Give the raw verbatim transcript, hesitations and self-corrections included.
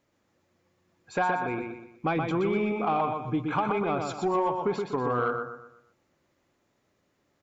Sadly, my dream of becoming a squirrel whisperer